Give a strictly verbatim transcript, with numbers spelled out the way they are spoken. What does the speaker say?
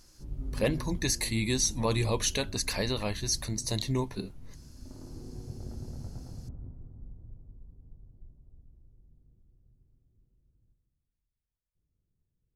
Brennpunkt des Krieges war die Hauptstadt des Kaiserreiches Konstantinopel.